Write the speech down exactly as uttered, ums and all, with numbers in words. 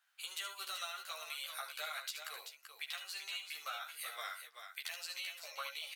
हिन्जाव गोदाना गावनि आगदा आथिंखौ बिथांजोनि बिमा एबा बिथांजोनि फंबायनि